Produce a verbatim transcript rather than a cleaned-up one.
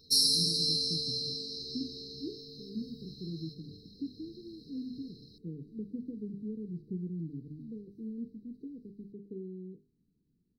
Da questo pensiero di scrivere un libro? Beh, innanzitutto ho capito che